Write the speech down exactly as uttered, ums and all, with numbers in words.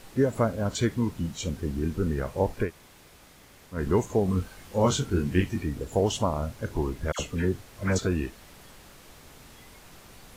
Derfor er teknologi, som kan hjælpe med at opdage i luftrummet, også blevet en vigtig del af forsvaret af både personel og materiel.